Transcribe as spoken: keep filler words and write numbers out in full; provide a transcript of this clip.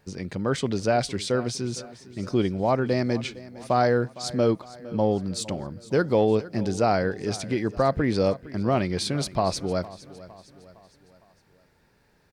in commercial disaster services, including water damage, fire, smoke, mold, and storm. Their goal and desire is to get your properties up and running as soon as possible after